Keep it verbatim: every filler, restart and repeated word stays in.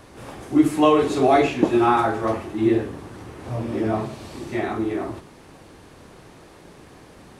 We floated some oysters in ours right at the end. Um, you know, you can't, I mean, you know.